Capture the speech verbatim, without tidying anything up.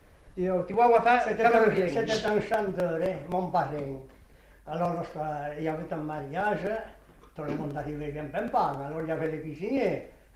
Io ti vuoi fare? Siete un chanteur, mon parrain. Alors, lorsqu'il y avait un mariage, tout le monde arrivait bien pimpant. Alors, il y avait les cuisiniers.